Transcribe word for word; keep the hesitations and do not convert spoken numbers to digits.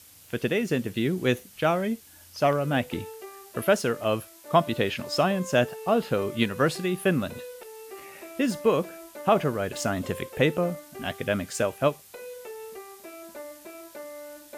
for today's interview with Jari Saramäki, Professor of Computational Science at Aalto University, Finland. His book, How to Write a Scientific Paper, an Academic Self-Help